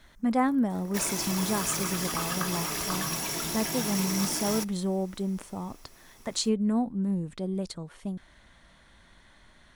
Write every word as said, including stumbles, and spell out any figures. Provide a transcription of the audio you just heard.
Madame Mel was sitting just as Isabel had left her, like a woman so absorbed in thought that she had not moved a little finger.